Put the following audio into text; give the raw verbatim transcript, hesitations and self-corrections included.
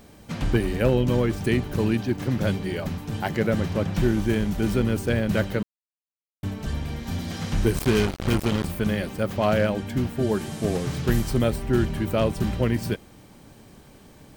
The Illinois State Collegiate Compendium, academic lectures in business and economics. This is Business Finance F I L two forty for spring semester two thousand twenty-six.